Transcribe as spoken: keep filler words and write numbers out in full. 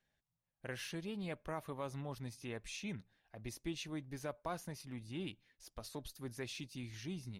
Расширение прав и возможностей общин обеспечивает безопасность людей, способствует защите их жизни